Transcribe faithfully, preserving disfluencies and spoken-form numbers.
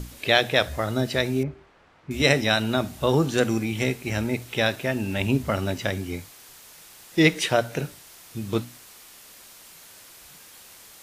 क्या क्या पढ़ना चाहिए, यह जानना बहुत ज़रूरी है कि हमें क्या क्या नहीं पढ़ना चाहिए। एक छात्र बुद्ध